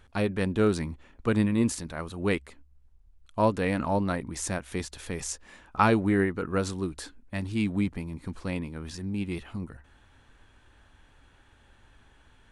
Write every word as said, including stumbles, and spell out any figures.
I had been dozing, but in an instant I was awake. All day and all night we sat face to face, I weary but resolute, and he weeping and complaining of his immediate hunger.